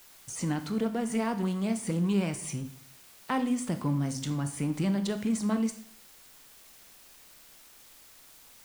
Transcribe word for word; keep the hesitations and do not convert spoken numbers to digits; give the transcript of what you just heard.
Assinatura baseado em S M S. A lista com mais de uma centena de abismales